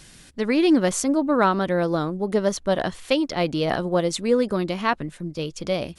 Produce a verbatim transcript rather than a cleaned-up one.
The reading of a single barometer alone will give us but a faint idea of what is really going to happen from day to day.